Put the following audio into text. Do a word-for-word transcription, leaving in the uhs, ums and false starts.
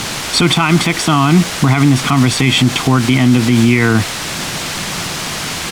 So time ticks on. We're having this conversation toward the end of the year.